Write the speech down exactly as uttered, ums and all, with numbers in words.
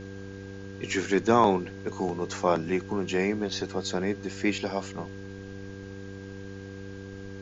Jiġifieri dawn ikunu tfal li jkunu ġejjin minn sitwazzjonijiet diffiċli ħafna.